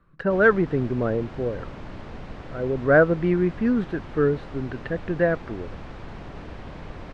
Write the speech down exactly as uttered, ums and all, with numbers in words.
tell everything to my employer. I would rather be refused at first than detected afterward.